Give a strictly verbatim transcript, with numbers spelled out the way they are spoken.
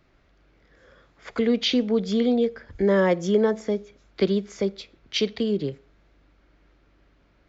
включи будильник на одиннадцать тридцать четыре